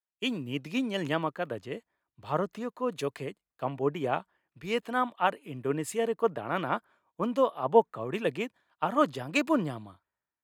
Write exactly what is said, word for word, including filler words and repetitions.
ᱤᱧ ᱱᱤᱛᱜᱤᱧ ᱧᱮᱞ ᱧᱟᱢ ᱟᱠᱟᱫᱟ ᱡᱮ ᱵᱷᱟᱨᱚᱛᱤᱭᱟᱹ ᱠᱚ ᱡᱚᱠᱷᱮᱡ ᱠᱚᱢᱵᱳᱰᱤᱭᱟ, ᱵᱷᱤᱭᱮᱛᱱᱟᱢ ᱟᱨ ᱤᱱᱰᱳᱱᱮᱥᱤᱭᱟ ᱨᱮᱠᱚ ᱫᱟᱬᱟᱱᱟ ᱩᱱᱫᱚ ᱟᱵᱚ ᱠᱟᱹᱣᱰᱤ ᱞᱟᱹᱜᱤᱫ ᱟᱨᱦᱚᱸ ᱡᱟᱸᱜᱮ ᱵᱚᱱ ᱧᱟᱢᱟ ᱾